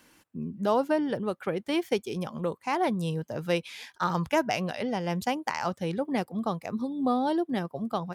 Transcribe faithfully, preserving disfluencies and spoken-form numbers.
Đối với lĩnh vực creative thì chị nhận được khá là nhiều, tại vì, ờm, các bạn nghĩ là làm sáng tạo thì lúc nào cũng cần cảm hứng mới, lúc nào cũng cần phải